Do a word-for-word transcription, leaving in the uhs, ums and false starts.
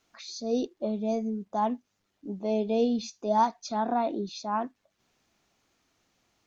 sei eredutan bereiztea txarra izan